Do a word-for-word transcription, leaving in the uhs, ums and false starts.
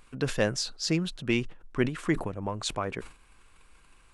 defense seems to be pretty frequent among spiders.